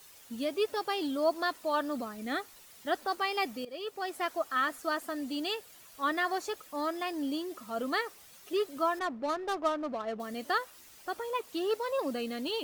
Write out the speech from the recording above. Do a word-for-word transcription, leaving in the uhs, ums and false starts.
यदि तपाईँ लोभमा पर्नु भएन र तपाईँलाई धेरै पैसाको आश्वासन दिने अनावश्यक अनलाइन लिङ्कहरूमा क्लिक गर्न बन्द गर्नुभयो भने त तपाईँलाई केही पनि हुँदैन नि।